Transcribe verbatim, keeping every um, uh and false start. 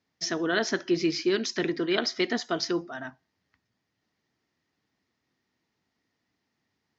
assegurar les adquisicions territorials fetes pel seu pare.